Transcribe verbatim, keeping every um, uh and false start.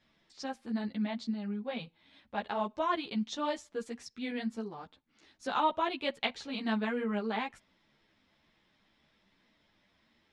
just in an imaginary way. But our body enjoys this experience a lot. So our body gets actually in a very relaxed